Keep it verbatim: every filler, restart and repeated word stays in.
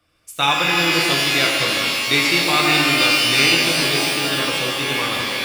സ്ഥാപനങ്ങളുടെ സൗകര്യാർത്ഥം ദേശീയപാതയിൽ നിന്ന് നേരിട്ട് പ്രവേശിക്കുന്നതിനുള്ള സൗകര്യമാണ്